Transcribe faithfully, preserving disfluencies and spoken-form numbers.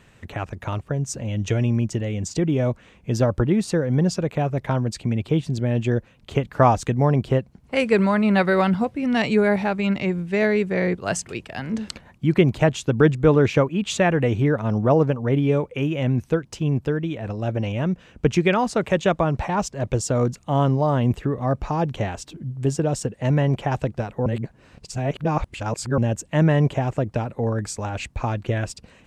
Catholic Conference, and joining me today in studio is our producer and Minnesota Catholic Conference Communications Manager, Kit Cross. Good morning, Kit. Hey, good morning, everyone. Hoping that you are having a very, very blessed weekend. You can catch the Bridge Builder Show each Saturday here on Relevant Radio, A M thirteen thirty at eleven a.m., but you can also catch up on past episodes online through our podcast. Visit us at m n catholic dot org. That's m n catholic dot org slash podcast.